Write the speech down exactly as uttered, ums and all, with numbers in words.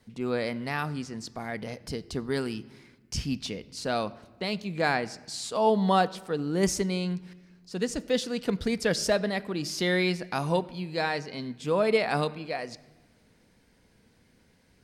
do it, and now he's inspired to, to, to really teach it. So thank you guys so much for listening. So this officially completes our Seven Equity series. I hope you guys enjoyed it. I hope you guys